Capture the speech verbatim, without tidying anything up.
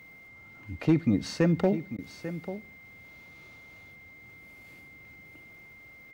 And keeping it simple. Keeping it simple.